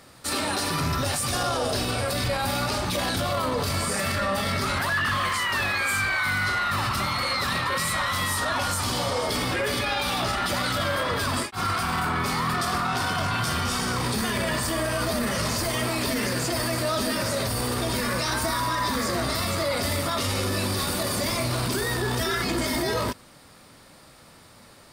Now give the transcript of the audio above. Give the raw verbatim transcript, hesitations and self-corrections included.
Let's go. Here we go. Get low. Get low. Party like the sun. So let's go. Here we go. Get low.